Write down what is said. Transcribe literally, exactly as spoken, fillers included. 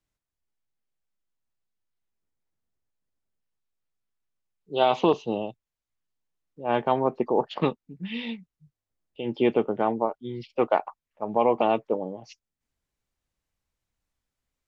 いや、そうですね。いや、頑張ってこう、研究とか頑張、飲酒とか頑張ろうかなって思います。